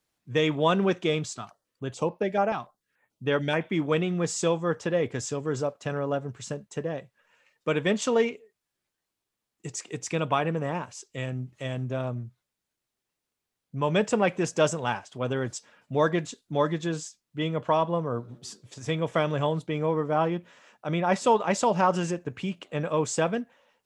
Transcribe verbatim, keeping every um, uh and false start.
They won with GameStop. Let's hope they got out. There might be winning with silver today because silver is up ten or eleven percent today. But eventually, it's it's going to bite him in the ass. And, and um, momentum like this doesn't last, whether it's mortgage mortgages being a problem or single family homes being overvalued. I mean, I sold I sold houses at the peak in oh seven.